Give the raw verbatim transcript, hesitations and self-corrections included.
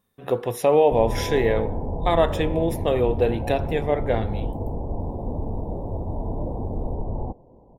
go pocałował w szyję, a raczej musnął ją delikatnie wargami.